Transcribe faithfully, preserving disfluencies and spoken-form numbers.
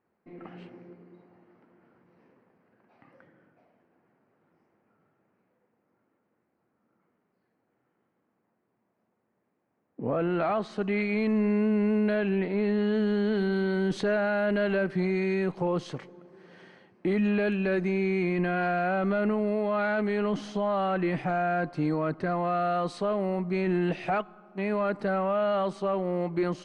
والعصر إن الإنسان لفي خسر إلا الذين آمنوا وعملوا الصالحات وتواصوا بالحق وتواصوا بالصبر